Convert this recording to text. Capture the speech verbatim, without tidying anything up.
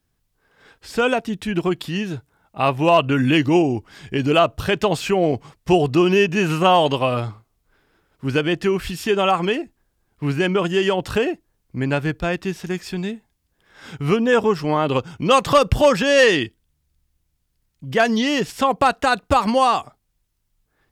Seule attitude requise, avoir de l'ego et de la prétention pour donner des ordres. Vous avez été officier dans l'armée ? Vous aimeriez y entrer, mais n'avez pas été sélectionné ? Venez rejoindre notre projet ! Gagnez cent patates par mois !